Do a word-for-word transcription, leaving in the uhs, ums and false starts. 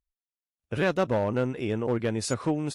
Rädda Barnen är en organisation